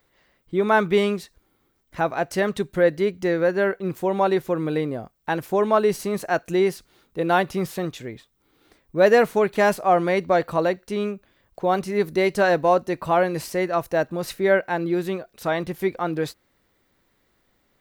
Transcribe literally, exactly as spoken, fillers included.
Human beings have attempted to predict the weather informally for millennia, and formally since at least the nineteenth century. Weather forecasts are made by collecting quantitative data about the current state of the atmosphere and using scientific understanding